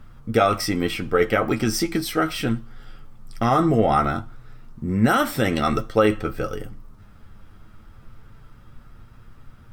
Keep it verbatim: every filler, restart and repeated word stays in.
Galaxy Mission Breakout, we can see construction on Moana, nothing on the Play Pavilion.